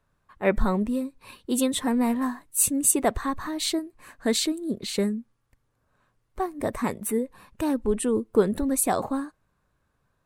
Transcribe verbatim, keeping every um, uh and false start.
而旁边已经传来了清晰的啪啪声和呻吟声，半个毯子盖不住滚动的小花。